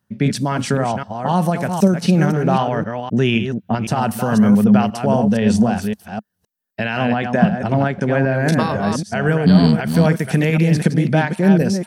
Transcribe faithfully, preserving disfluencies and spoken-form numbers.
beats Montreal. I'll have like a thirteen hundred dollar lead on Todd Fuhrman with about twelve days left. And I don't like that. I don't like the way that ended, guys. I really don't. I feel like the Canadians could be back in this.